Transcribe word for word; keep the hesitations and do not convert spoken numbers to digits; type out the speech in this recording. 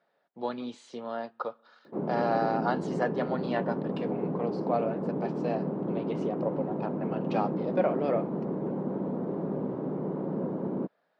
Buonissimo, ecco. Eh, anzi sa di ammoniaca perché comunque lo squalo in sé per sé non è che sia proprio una carne mangiabile, però loro